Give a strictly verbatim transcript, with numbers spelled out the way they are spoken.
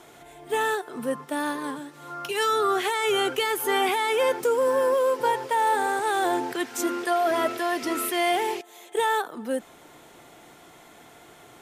बता क्यों है ये, कैसे है ये, तू बता, कुछ तो है तुझसे राबता।